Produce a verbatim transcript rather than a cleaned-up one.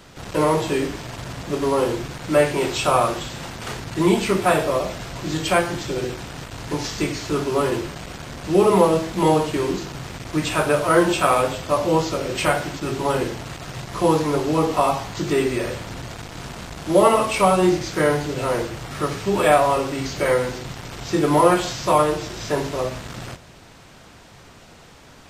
and onto the balloon, making it charged. The neutral paper is attracted to it and sticks to the balloon. Water mo molecules, which have their own charge, are also attracted to the balloon, causing the water path to deviate. Why not try these experiments at home? For a full outline of the experiments, see the Monash Science Centre